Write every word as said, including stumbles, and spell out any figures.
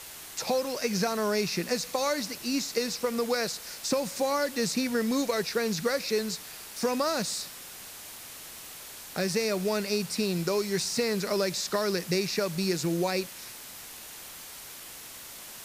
Total exoneration. As far as the east is from the west, so far does he remove our transgressions from us. Isaiah one eighteen, though your sins are like scarlet, they shall be as white